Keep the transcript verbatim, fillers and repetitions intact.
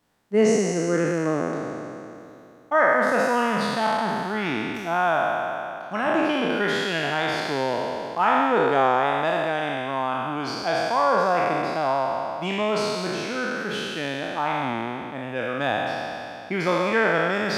This is the word of the Lord. All right, First Thessalonians chapter three. Uh, when I became a Christian in high school, I knew a guy, I met a guy named Ron, who was, as far as I can tell, the most mature Christian I knew and had ever met. He was a leader of a ministry